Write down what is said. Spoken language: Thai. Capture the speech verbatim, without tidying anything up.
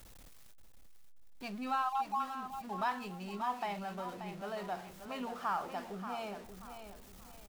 อย่างที่ว่าว่าหมู่บ้านหญิงนี้หม้อแปลงระเบิดหญิงก็เลยแบบไม่รู้ข่าวจากกรุงเทพ